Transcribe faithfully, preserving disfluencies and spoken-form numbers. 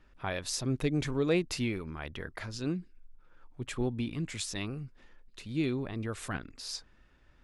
I have something to relate to you, my dear cousin, which will be interesting to you and your friends.